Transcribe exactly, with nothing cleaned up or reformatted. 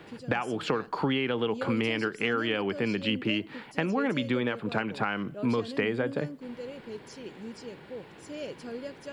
that will sort of create a little commander area within the G P. And we're going to be doing that from time to time, most days, I'd say.